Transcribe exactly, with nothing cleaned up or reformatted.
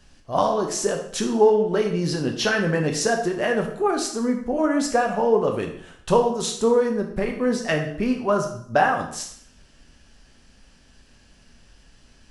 All except two old ladies and a Chinaman accepted, and of course the reporters got hold of it, told the story in the papers, and Pete was bounced.